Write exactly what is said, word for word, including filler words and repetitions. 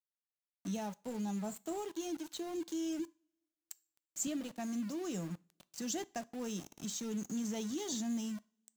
Я в полном восторге, девчонки. Всем рекомендую. Сюжет такой еще не заезженный.